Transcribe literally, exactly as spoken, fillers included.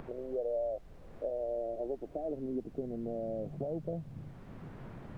Hier uh, uh, op een veilige manier te kunnen uh, slopen.